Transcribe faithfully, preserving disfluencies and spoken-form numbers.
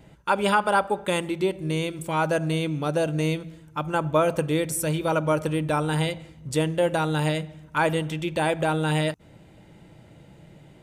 अब यहाँ पर आपको candidate name, father name, mother name, अपना बर्थ डेट, सही वाला बर्थ डेट डालना है, जेंडर डालना है, आइडेंटिटी टाइप डालना है,